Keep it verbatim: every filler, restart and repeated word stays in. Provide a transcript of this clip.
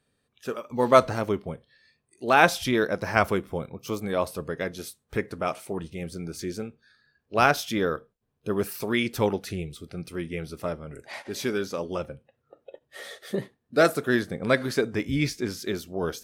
So we're about the halfway point. Last year at the halfway point, which wasn't the All-Star break, I just picked about forty games into the season. Last year, there were three total teams within three games of five hundred. This year, there's eleven. That's the crazy thing. And like we said, the East is is worse.